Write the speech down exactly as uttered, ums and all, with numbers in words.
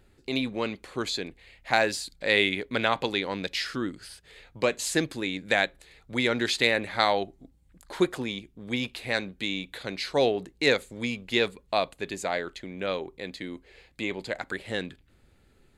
any one person has a monopoly on the truth, but simply that we understand how quickly we can be controlled if we give up the desire to know and to be able to apprehend.